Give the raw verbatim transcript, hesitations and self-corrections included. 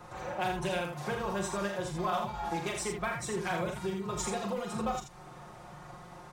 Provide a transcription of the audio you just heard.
And uh, Biddle has got it as well. He gets it back to Howarth, who looks to get the ball into the box.